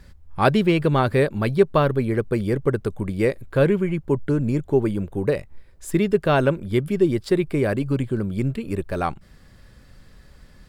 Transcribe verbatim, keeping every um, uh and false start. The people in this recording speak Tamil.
அதிவேகமாக மையப்பார்வை இழப்பை ஏற்படுத்தக்கூடிய கருவிழிப் பொட்டு நீர்க்கோர்வையும் கூட சிறிது காலம் எவ்வித எச்சரிக்கை அறிகுறிகளும் இன்றி இருக்கலாம்.